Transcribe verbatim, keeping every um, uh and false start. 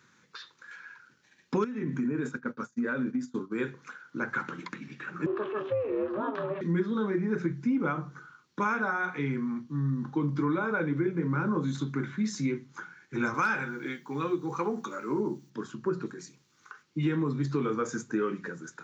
pueden tener esa capacidad de disolver la capa lipídica, ¿no? Es una medida efectiva para eh, controlar a nivel de manos y superficie el lavar eh, con agua y con jabón. Claro, por supuesto que sí. Y ya hemos visto las bases teóricas de esta.